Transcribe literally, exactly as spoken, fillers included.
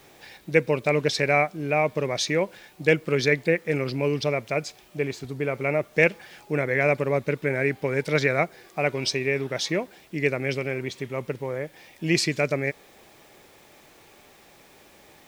de portar el que serà l'aprovació del projecte en els mòduls adaptats de l'Institut Vilaplana per, una vegada aprovat per plenari, poder traslladar a la Conselleria d'Educació i que també es doni el vistiplau per poder licitar també